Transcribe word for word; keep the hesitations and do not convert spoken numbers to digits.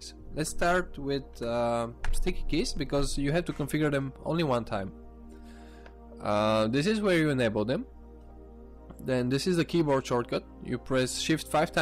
Let's start with uh, sticky keys, because you have to configure them only one time. Uh, this is where you enable them. Then this is the keyboard shortcut. You press shift five times